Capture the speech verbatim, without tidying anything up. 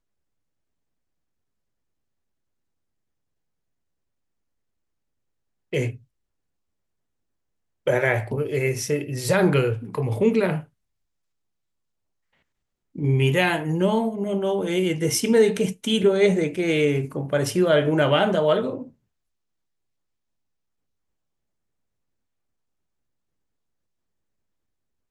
Eh, para, escu- es eh, jungle, como jungla. Mirá, no, no, no. Eh, decime de qué estilo es, de qué, con parecido a alguna banda o algo.